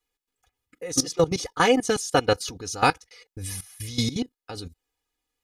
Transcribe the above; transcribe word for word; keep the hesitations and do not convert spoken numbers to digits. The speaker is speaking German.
Es ist noch nicht ein Satz dann dazu gesagt, wie, also